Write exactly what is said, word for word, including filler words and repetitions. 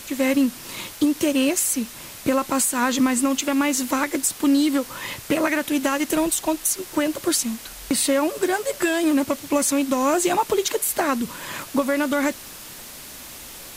tiverem interesse pela passagem, mas não tiver mais vaga disponível pela gratuidade, terão um desconto de cinquenta por cento. Isso é um grande ganho, né, para a população idosa e é uma política de Estado. O governador